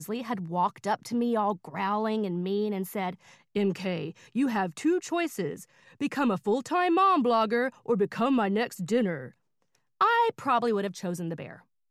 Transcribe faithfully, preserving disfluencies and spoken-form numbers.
Leslie had walked up to me all growling and mean and said, "M K, you have two choices. Become a full-time mom blogger or become my next dinner." I probably would have chosen the bear.